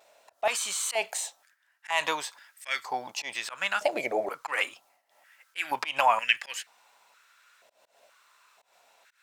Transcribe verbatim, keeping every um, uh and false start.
Bass's segs, handles, vocal duties. I mean, I think we can all agree it would be nigh on impossible